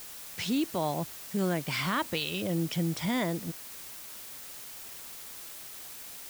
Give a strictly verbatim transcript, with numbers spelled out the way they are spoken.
people who are like happy and content.